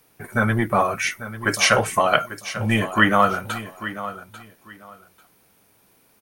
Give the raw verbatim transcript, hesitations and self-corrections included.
An enemy barge with shell fire near Green Island.